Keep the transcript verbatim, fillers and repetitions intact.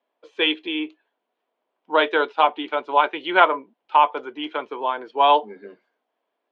safety right there at the top defensive line. I think you had him top of the defensive line as well. Mm-hmm.